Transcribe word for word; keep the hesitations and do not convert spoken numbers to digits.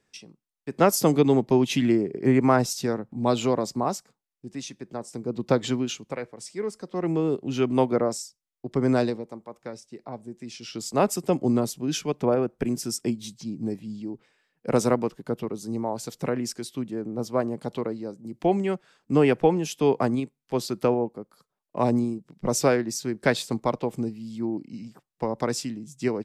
В две тысячи пятнадцатом году мы получили ремастер Majora's Mask. В две тысячи пятнадцатом году также вышел Triforce Heroes, который мы уже много раз упоминали в этом подкасте. А в две тысячи шестнадцатом у нас вышла Twilight Princess эйч ди на Wii U, разработкой которой занималась австралийская студия, название которой я не помню. Но я помню, что они после того, как они прославились своим качеством портов на Wii U и их попросили сделать